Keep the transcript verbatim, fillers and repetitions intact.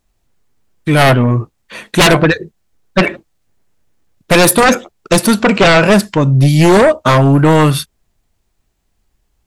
Claro, claro, pero, pero, pero esto es, esto es porque ha respondido a unos